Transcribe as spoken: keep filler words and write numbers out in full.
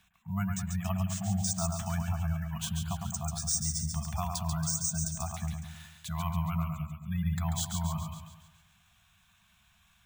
relatively unformed standpoint, having only watched him a couple of times this season, but Pau Torres, the centre-back, and Gerard Moreno, the leading goal scorer.